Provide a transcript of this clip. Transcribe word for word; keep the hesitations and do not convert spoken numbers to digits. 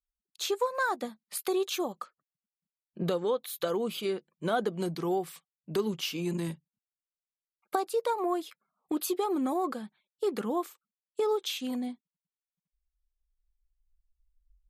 «Чего надо, старичок?» «Да вот, старухе, надобно дров, да лучины». «Поди домой, у тебя много и дров, и лучины».